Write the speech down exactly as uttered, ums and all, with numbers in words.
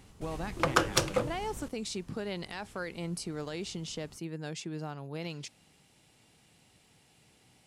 Well, that can't happen. But I also think she put in effort into relationships even though she was on a winning